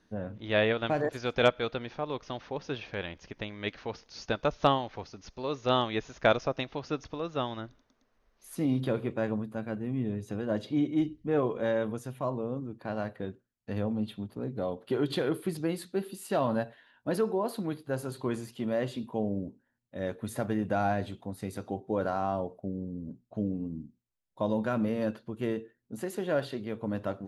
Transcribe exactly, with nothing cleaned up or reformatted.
É. E aí eu lembro que o Parece. fisioterapeuta me falou que são forças diferentes, que tem meio que força de sustentação, força de explosão, e esses caras só têm força de explosão, né? Sim, que é o que pega muito na academia, isso é verdade. E, e, meu, é, você falando, caraca, é realmente muito legal. Porque eu, tinha, eu fiz bem superficial, né? Mas eu gosto muito dessas coisas que mexem com, é, com estabilidade, consciência corporal, com, com, com alongamento, porque não sei se eu já cheguei a comentar com